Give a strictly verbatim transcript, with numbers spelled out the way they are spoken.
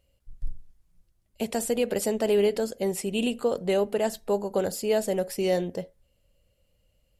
Esta serie presenta libretos en cirílico de óperas poco conocidas en Occidente.